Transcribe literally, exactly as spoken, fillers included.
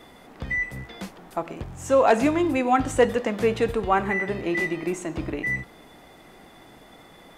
Okay, so assuming we want to set the temperature to one hundred eighty degrees centigrade.